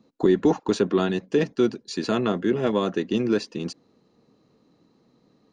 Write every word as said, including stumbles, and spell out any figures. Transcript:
Kui puhkuseplaanid tehtud, siis annab ülevaade kindlasti inspiratsiooni.